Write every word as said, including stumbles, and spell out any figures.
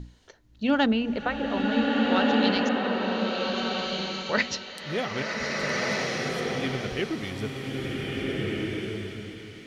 You know what I mean? If I could only watch N X T for it. Yeah, I mean, even the pay-per-views.